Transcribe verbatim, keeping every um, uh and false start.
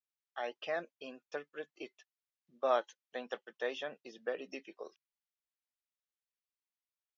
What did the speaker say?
I can interpret it, but the interpretation is very difficult.